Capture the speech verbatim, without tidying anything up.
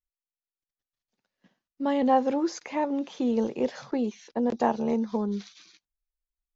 Mae yna ddrws cefn cul i'r chwith yn y darlun hwn.